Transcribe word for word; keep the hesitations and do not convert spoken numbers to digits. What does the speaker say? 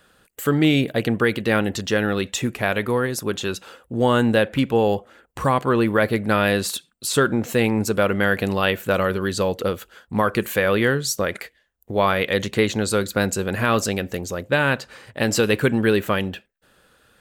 For me, I can break it down into generally two categories, which is one, that people properly recognized certain things about American life that are the result of market failures, like why education is so expensive and housing and things like that. And so they couldn't really find